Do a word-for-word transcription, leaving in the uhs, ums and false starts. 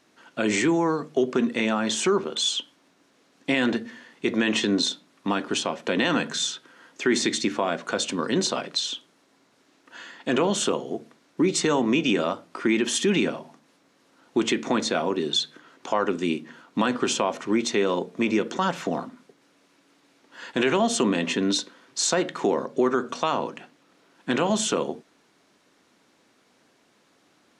Azure OpenAI Service, and it mentions Microsoft Dynamics three sixty-five Customer Insights, and also Retail Media Creative Studio, which it points out is part of the Microsoft Retail Media Platform. And it also mentions Sitecore Order Cloud, and also